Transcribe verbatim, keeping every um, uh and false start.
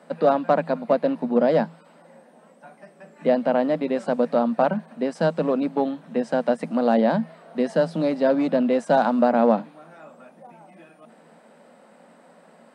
Batu Ampar Kabupaten Kuburaya. Di antaranya di Desa Batu Ampar, Desa Teluk Nibung, Desa Tasikmalaya, Desa Sungai Jawi, dan Desa Ambarawa.